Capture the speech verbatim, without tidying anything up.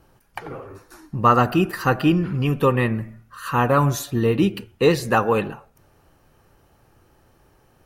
Badakit jakin Newtonen jaraunslerik ez dagoela.